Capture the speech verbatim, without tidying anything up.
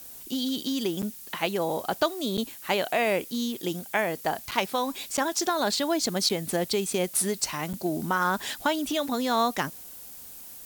一一一零，还有呃东尼，还有二一零二的泰丰。想要知道老师为什么选择这些资产股吗？欢迎听众朋友赶